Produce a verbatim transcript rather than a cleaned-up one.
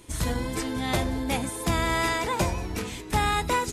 소중한 내 사랑